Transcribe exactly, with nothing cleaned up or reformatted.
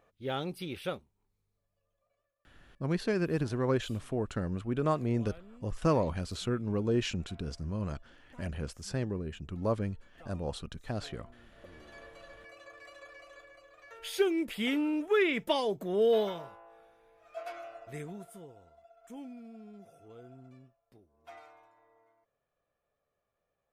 杨继盛. When we say that it is a relation of four terms, we do not mean that Othello has a certain relation to Desdemona and has the same relation to Loving and also to Cassio. 生平未报国，留作忠魂。